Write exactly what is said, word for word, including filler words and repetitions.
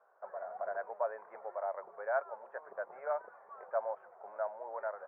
Para, para la Copa den tiempo para recuperar, con mucha expectativa, estamos con una muy buena relación.